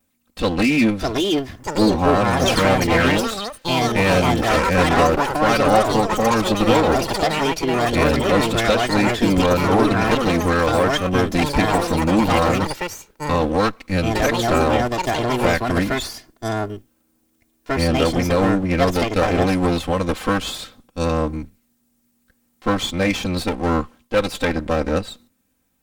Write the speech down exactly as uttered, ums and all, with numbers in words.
to leave, to leave Wuhan and the surrounding areas, and, and, and uh, fly to all four corners of the globe, especially to, uh, and most especially to uh, northern Italy, where a large number of these people from Wuhan uh, work in textile factories. Um, and uh, we know, you know, that uh, Italy was one of the first um, first nations that were devastated by this.